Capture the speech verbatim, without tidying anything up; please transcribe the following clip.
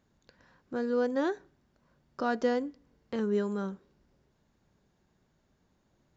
Manuela Gordon and Wilmer